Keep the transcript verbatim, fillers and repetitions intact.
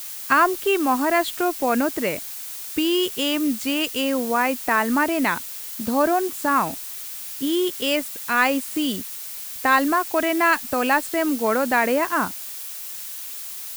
ᱟᱢ ᱠᱤ ᱢᱚᱦᱟᱨᱟᱥᱴᱨᱚ ᱯᱚᱱᱚᱛ ᱨᱮ ᱯᱤᱮᱢᱡᱮᱮᱣᱟᱭ ᱛᱟᱞᱢᱟ ᱨᱮᱱᱟᱜ ᱫᱷᱚᱨᱚᱱ ᱥᱟᱣ ᱤ ᱮᱥ ᱟᱭ ᱥᱤ ᱛᱟᱞᱢᱟ ᱠᱚᱨᱮᱱᱟᱜ ᱛᱚᱞᱟᱥᱨᱮᱢ ᱜᱚᱲᱚ ᱫᱟᱲᱮᱭᱟᱜᱼᱟ ?